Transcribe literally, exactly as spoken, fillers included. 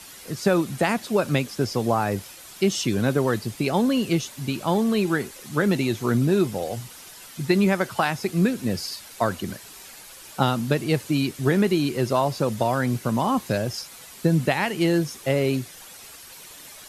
So that's what makes this a live issue. In other words, if the only ish, the only re- remedy is removal, then you have a classic mootness argument. Um, but if the remedy is also barring from office, then that is a